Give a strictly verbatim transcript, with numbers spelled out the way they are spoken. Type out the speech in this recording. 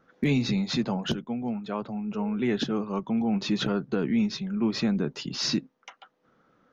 运行系统是公共交通中列车和公共汽车的运行路线的体系。